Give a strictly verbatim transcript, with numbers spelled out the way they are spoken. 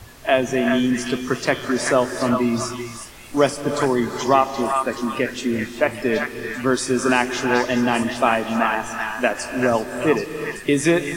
as a means to protect yourself from these respiratory droplets that can get you infected versus an actual N ninety-five mask that's well fitted? Is it